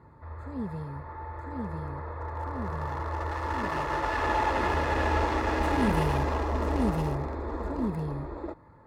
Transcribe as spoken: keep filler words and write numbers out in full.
Preview, preview, preview, preview, preview, preview, preview.